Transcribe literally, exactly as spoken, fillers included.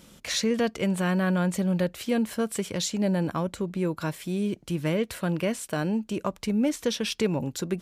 schildert in seiner neunzehnhundertvierundvierzig erschienenen Autobiografie »Die Welt von gestern« die optimistische Stimmung zu Beginn